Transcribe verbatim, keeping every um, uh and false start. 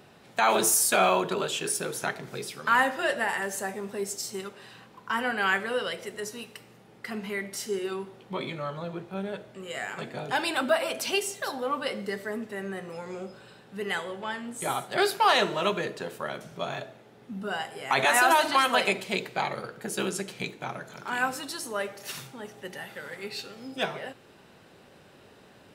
That was so delicious, so second place for me. I put that as second place too. I don't know, I really liked it this week compared to... what you normally would put it? Yeah. Like a... I mean, but it tasted a little bit different than the normal vanilla ones. Yeah, it was probably a little bit different, but... But yeah. I guess I it was more like, like a cake batter, because it was a cake batter cookie. I also just liked like the decoration. Yeah. yeah.